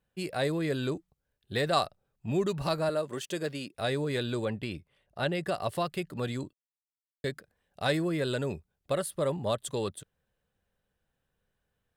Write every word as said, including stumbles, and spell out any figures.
ఐఓఎల్లు లేదా మూడు భాగాల పృష్ఠగతి ఐఓఎల్లు వంటి అనేక అఫాకిక్ మరియు ఐఓఎల్లను పరస్పరం మార్చుకోవచ్చు.